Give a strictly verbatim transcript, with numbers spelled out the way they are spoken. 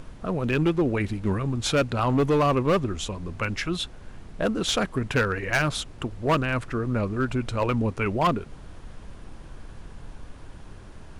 I went into the waiting room and sat down with a lot of others on the benches, and the secretary asked one after another to tell him what they wanted.